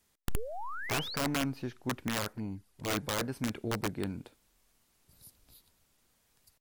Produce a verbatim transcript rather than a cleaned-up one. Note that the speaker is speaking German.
Das kann man sich gut merken, weil beides mit O beginnt.